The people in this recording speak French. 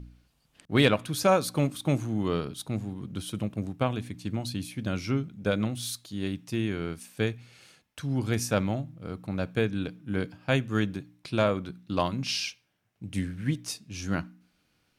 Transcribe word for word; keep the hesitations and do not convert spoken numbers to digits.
Oui, alors tout ça, ce qu'on, ce qu'on vous, euh, ce qu'on vous, de ce dont on vous parle, effectivement, c'est issu d'un jeu d'annonces qui a été euh, fait tout récemment, euh, qu'on appelle le Hybrid Cloud Launch du huit juin.